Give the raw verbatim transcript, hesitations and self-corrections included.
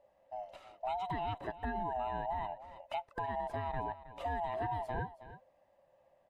민주당이 국민의원이 입법하는 사안을 표현을 하면서